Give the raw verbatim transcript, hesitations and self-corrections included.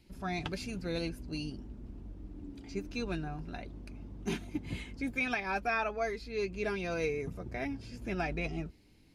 friend, but she's really sweet. She's Cuban though, like she seems like outside of work she'll get on your ass, okay? She seems like that.